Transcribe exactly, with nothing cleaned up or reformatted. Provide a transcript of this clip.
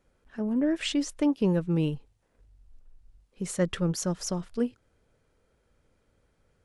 I wonder if she's thinking of me, he said to himself softly.